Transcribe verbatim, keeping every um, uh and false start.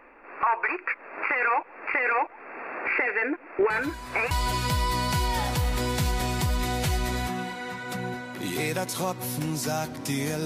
oblique zero zero seven one eight. Jeder Tropfen sagt dir